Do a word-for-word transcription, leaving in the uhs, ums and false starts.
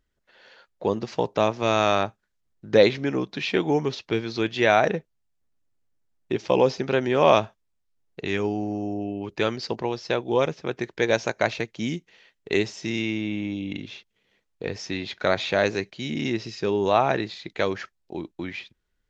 Quando faltava dez minutos, chegou meu supervisor de área e falou assim pra mim, ó, eu tenho uma missão pra você agora, você vai ter que pegar essa caixa aqui, esses esses crachás aqui, esses celulares, que é os, o- os